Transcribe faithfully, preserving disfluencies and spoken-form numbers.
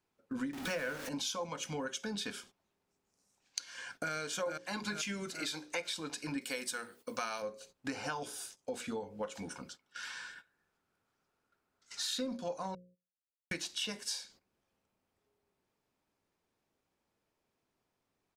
repair and so much more expensive. Uh, so amplitude is an excellent indicator about the health of your watch movement. Simple answer, it's checked.